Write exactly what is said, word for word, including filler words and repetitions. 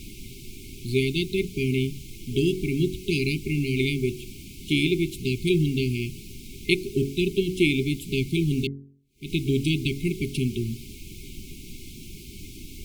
ਜ਼ਿਆਦਾਤਰ ਪਾਣੀ ਦੋ ਪ੍ਰਮੁੱਖ ਧਾਰਾ ਪ੍ਰਣਾਲੀਆਂ ਵਿੱਚ ਝੀਲ ਵਿੱਚ ਦਾਖਲ ਹੁੰਦਾ ਹੈ। ਇੱਕ ਉੱਤਰ ਤੋਂ ਝੀਲ ਵਿੱਚ ਦਾਖਲ ਹੁੰਦਾ ਅਤੇ ਦੂਜਾ ਦੱਖਣ ਪੱਛਮ ਤੋਂ।